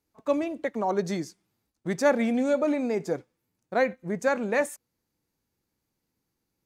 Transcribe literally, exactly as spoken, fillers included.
upcoming technologies which are renewable in nature, right, which are less